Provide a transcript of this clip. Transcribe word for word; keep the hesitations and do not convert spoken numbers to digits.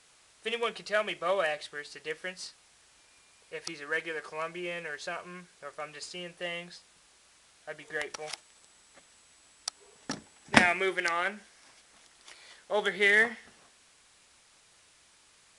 If anyone can tell me, boa experts, the difference, if he's a regular Colombian or something, or if I'm just seeing things, I'd be grateful. Now, moving on. Over here,